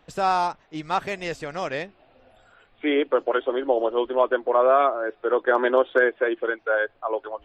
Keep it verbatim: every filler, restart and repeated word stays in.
esa imagen y ese honor, ¿eh? Sí, pues por eso mismo, como es la última temporada, espero que al menos sea diferente a lo que hemos